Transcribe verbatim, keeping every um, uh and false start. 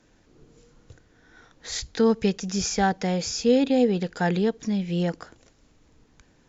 сто пятидесятая серия великолепный век